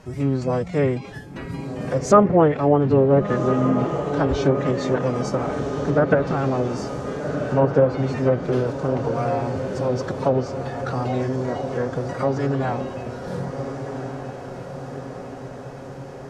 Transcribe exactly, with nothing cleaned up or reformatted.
He was like, hey, at some point I want to do a record where you kind of showcase your other side. Because at that time I was most deaf music director of Clinical Lab, so I was, I was comedy and everything because I was in and out.